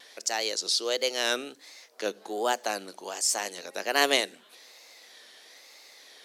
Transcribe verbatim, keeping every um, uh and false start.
percaya sesuai dengan kekuatan kuasanya. Katakan amin.